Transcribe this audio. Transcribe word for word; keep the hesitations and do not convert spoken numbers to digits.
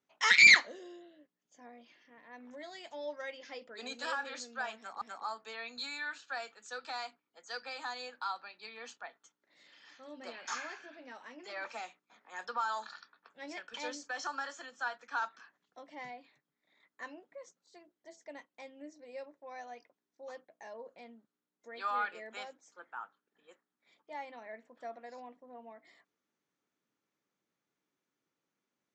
Sorry, I'm really already hyper. You need to have your Sprite. I'll, I'll bring you your Sprite. It's okay. It's okay, honey. I'll bring you your Sprite. Oh my god, I like flipping out. I'm gonna. There, okay. I have the bottle. I'm gonna, gonna put your special medicine inside the cup. Okay. I'm just just gonna end this video before I like flip out and break you your earbuds. You already flip out. Idiot. Yeah, I know. I already flipped out, but I don't want to flip out more.